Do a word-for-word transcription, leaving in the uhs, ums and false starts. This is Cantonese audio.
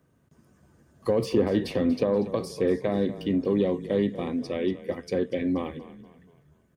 嗰次喺長洲北社街見到有雞蛋仔格仔餅賣